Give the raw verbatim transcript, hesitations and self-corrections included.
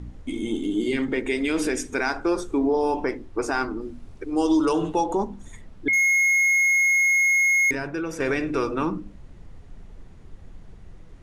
y, y en pequeños estratos tuvo, pe- o sea, moduló un poco la calidad de los eventos, ¿no?